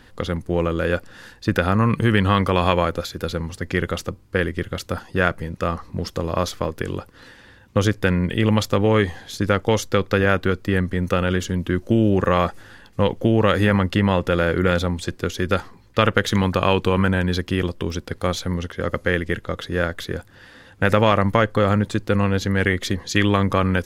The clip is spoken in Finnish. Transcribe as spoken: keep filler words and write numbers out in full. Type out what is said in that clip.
pakkasen puolelle ja sitähän on hyvin hankala havaita sitä semmoista kirkasta, peilikirkasta jääpintaa mustalla asfaltilla. No sitten ilmasta voi sitä kosteutta jäätyä tienpintaan, eli syntyy kuuraa. No kuura hieman kimaltelee yleensä, mutta sitten jos siitä tarpeeksi monta autoa menee, niin se kiillottuu sitten kanssa semmoiseksi aika peilikirkkaaksi jääksi. Ja näitä vaaran paikkojahan nyt sitten on esimerkiksi sillankannet,